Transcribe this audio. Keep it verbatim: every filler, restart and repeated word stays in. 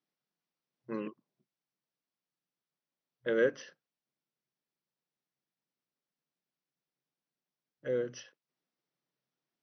Hımm. Evet. Evet.